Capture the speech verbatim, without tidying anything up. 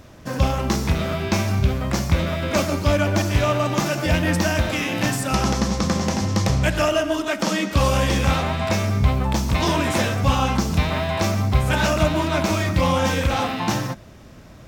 Koira piti olla, mutta tienistä kiinni saa. Et ole muuta kuin koira. Luulisin vaan. Et ole muuta kuin koira.